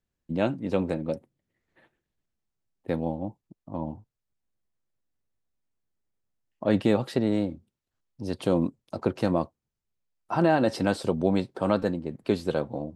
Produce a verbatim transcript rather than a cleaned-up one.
이 년? 이 정도 되는 것. 데모. 어. 어, 이게 확실히 이제 좀 아, 그렇게 막 한 해 한 해 지날수록 몸이 변화되는 게 느껴지더라고.